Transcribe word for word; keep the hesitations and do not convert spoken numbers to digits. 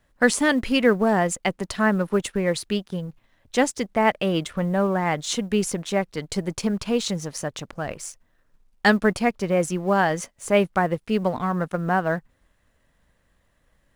Her son Peter was, at the time of which we are speaking, just at that age when no lad should be subjected to the temptations of such a place. Unprotected as he was, save by the feeble arm of a mother,